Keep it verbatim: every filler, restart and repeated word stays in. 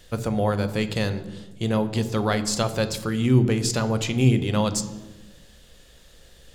But the more that they can, you know, get the right stuff that's for you based on what you need, you know, it's